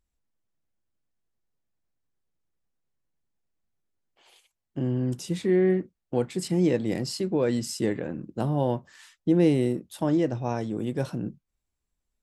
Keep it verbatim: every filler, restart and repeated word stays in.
嗯，其实我之前也联系过一些人，然后因为创业的话有一个很